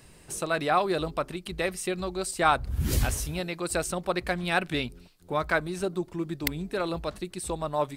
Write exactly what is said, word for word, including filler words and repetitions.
salarial e Alan Patrick deve ser negociado. Assim, a negociação pode caminhar bem. Com a camisa do clube do Inter, Alan Patrick soma nove